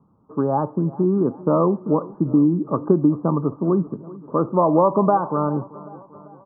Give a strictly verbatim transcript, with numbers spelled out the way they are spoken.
reacting to? If so, what should be or could be some of the solutions? First of all, welcome back, Ronnie.